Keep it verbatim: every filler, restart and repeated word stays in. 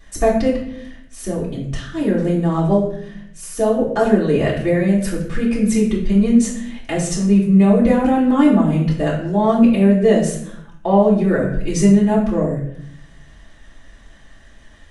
expected, so entirely novel, so utterly at variance with preconceived opinions, as to leave no doubt on my mind that long ere this all Europe is in an uproar.